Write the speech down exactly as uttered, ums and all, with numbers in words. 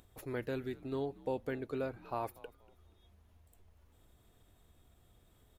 of metal with no perpendicular haft.